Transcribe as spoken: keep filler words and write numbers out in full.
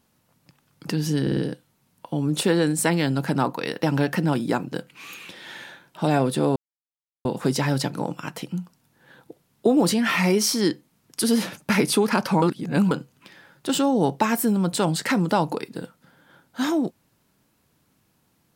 就是我们确认三个人都看到鬼了，两个人看到一样的。后来我就我回家又讲给我妈听，我母亲还是就是摆出她头里的魂，就说我八字那么重是看不到鬼的。然后